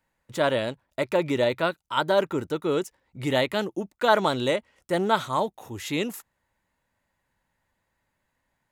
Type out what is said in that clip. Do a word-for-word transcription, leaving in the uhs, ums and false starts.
कर्मचाऱ्यान एका गिरायकाक आदार करतकच गिरायकान उपकार मानले तेन्ना हांव खोशेन फुल्ल